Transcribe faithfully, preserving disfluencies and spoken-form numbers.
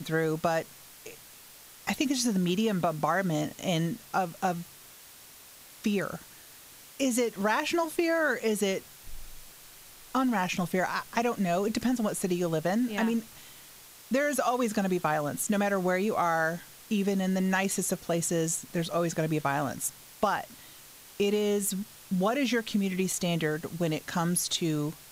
through, but I think it's just the media bombardment and of, of fear. Is it rational fear or is it unrational fear? I, I don't know. It depends on what city you live in. Yeah. I mean, there's always going to be violence, no matter where you are. Even in the nicest of places, there's always going to be violence. But it is, what is your community standard when it comes to